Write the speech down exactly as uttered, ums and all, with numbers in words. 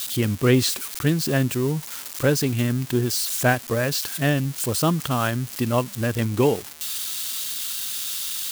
He embraced Prince Andrew, pressing him to his fat breast, and for some time did not let him go.